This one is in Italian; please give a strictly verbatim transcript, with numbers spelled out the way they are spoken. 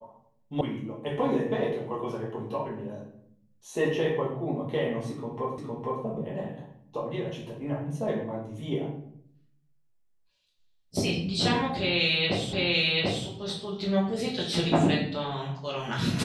morirlo. E poi ripeto, è qualcosa che puoi togliere. Se c'è qualcuno che non si comporta, si comporta bene, togli la cittadinanza e lo mandi via. Sì, diciamo che se su quest'ultimo quesito ci rifletto ancora un attimo.